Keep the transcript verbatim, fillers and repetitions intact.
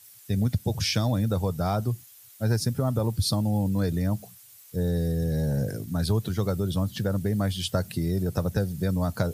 tem muito pouco chão ainda rodado, mas é sempre uma bela opção no, no elenco. É, mas outros jogadores ontem tiveram bem mais destaque que ele. Eu estava até vendo uma,